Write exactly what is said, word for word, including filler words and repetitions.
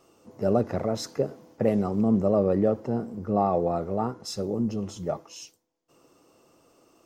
De la carrasca pren el nom de la bellota, gla o aglà segons els llocs.